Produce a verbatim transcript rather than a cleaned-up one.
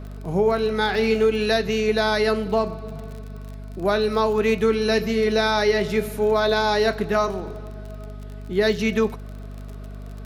هو المعين الذي لا ينضب، والمورد الذي لا يجف ولا يكدر، يجد